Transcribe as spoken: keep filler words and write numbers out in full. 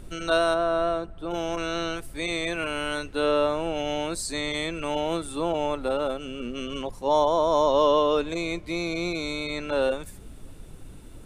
جنات الفردوس نزلا خالدين